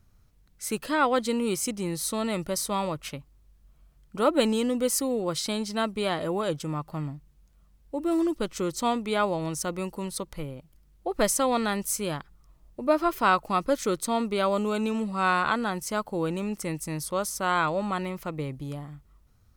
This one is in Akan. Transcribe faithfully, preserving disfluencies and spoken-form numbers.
Sika a wɔgye no yɛ sidi nson ne mpɛso anwɔtwe. Drɔbani no besi wo wɔ hyɛn gyinabea a ɛwɔ adwuma kɔ no. Wobɛhunu petrol tɔnbea wɔ wo nsa benkum so pɛɛ. Wopɛ sɛ wonante a, wobɛfa faako a petrol tɔnbea wɔ no anim hɔ a anante akɔ w'anim tentensoɔ saa a womma ne mfa baabiara.